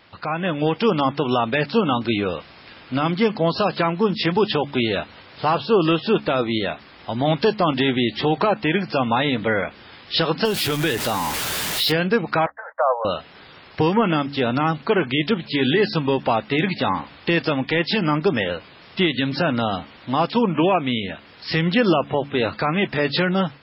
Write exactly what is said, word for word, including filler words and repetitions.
간에 오조나 또라 배조나 그요 남진 공사 장군 전부 족구야 랍수 루수 따위야 몽테 땅제비 조카 데릭자 마이버 셔틀 준비당 현대 가르타와 보면남지 남거 기집지 레슨보 바 데릭장 대점 개치 남거메 대점산나 마촌 로아미 심질라 폭배 강의 배철나